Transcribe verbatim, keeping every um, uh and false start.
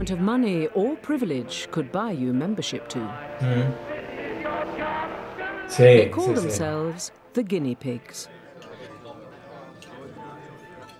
of money or privilege could buy you membership to. Mm. Sí, they call sí, themselves sí. the guinea pigs.